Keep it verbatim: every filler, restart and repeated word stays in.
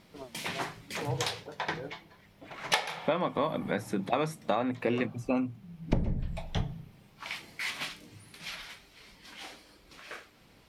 فاهمك اه، بس تعال بس تعال نتكلم مثلا.